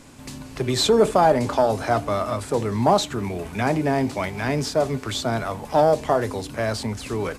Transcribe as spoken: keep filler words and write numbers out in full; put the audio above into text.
To be certified and called HEPA, a filter must remove ninety-nine point nine seven percent of all particles passing through it.